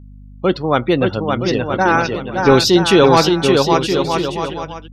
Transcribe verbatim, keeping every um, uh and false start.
会突然变得很明显，大家有兴趣的话，兴趣的话，去的话，去的话。